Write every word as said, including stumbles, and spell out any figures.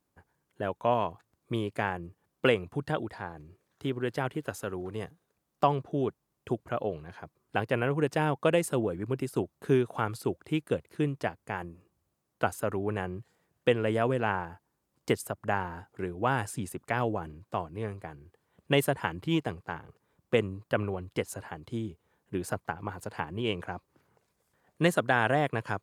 แล้วก็มีการเปล่งพุทธอุทานที่พระพุทธเจ้าที่ตรัสรู้เนี่ยต้องพูดทุกพระองค์นะครับหลังจากนั้นพระพุทธเจ้าก็ได้เสวยวิมุตติสุขคือความสุขที่เกิดขึ้นจากการตรัสรู้นั้นเป็นระยะเวลาเจ็ดสัปดาห์หรือว่าสี่สิบเก้าวันต่อเนื่องกันในสถานที่ต่างๆเป็นจำนวนเจ็ดสถานที่หรือสัตตมหาสถานนี่เองครับในสัปดาห์แรกนะครับ